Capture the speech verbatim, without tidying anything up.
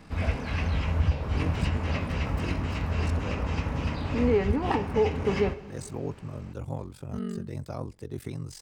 Det är svårt med underhåll för att mm. det är inte alltid det finns